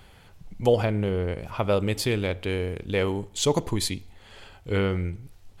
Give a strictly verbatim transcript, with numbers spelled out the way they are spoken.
hvor han øh, har været med til at øh, lave sukkerpoesi. Øh,